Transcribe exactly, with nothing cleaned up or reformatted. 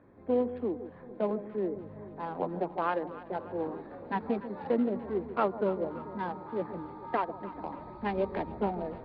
多数都是呃我们的华人比较多。那这次真的是澳洲人，那是很大的不同，那也感动了